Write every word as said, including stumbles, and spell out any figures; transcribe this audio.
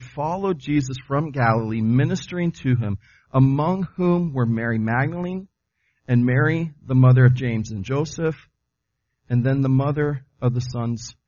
followed Jesus from Galilee, ministering to him, among whom were Mary Magdalene and Mary, the mother of James and Joseph, and then the mother of the sons